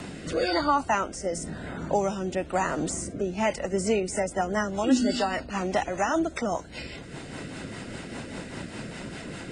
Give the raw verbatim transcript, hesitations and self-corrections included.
Three and a half ounces or one hundred grams. The head of the zoo says they'll now monitor the giant panda around the clock